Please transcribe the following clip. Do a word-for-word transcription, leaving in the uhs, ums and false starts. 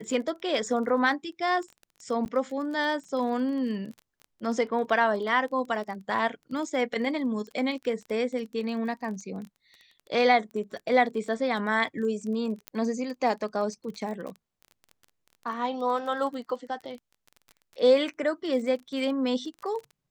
Siento que son románticas, son profundas, son, no sé, como para bailar, como para cantar, no sé, depende del mood en el que estés, él tiene una canción. El artista, el artista se llama Luis Mint, no sé si te ha tocado escucharlo. Ay, no, no lo ubico, fíjate. Él creo que es de aquí de México,